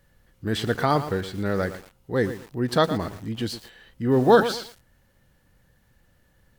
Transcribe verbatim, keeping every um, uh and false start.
mission accomplished. And they're like, wait, what are you talking about? You just, you were worse.